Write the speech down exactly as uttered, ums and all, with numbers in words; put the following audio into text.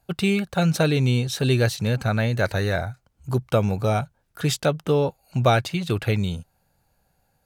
अक्षौती थानसालिनि सोलिगासिनो थानाय दाथाया गुप्ता मुगा, खृष्टाब्द बाथि जौथाइनि।